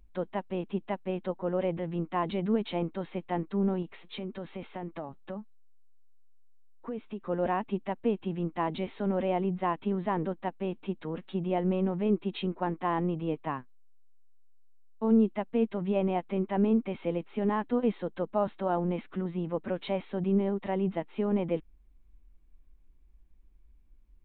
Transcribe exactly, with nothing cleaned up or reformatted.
To tappeti tappeto colored vintage duecentosettantuno per centosessantotto. Questi colorati tappeti vintage sono realizzati usando tappeti turchi di almeno venti cinquanta anni di età. Ogni tappeto viene attentamente selezionato e sottoposto a un esclusivo processo di neutralizzazione del